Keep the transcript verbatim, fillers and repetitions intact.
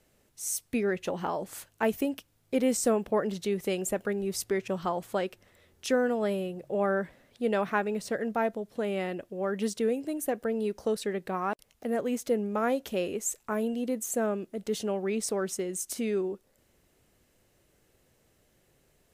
spiritual health. I think it is so important to do things that bring you spiritual health, like journaling or, you know, having a certain Bible plan or just doing things that bring you closer to God. And at least in my case, I needed some additional resources to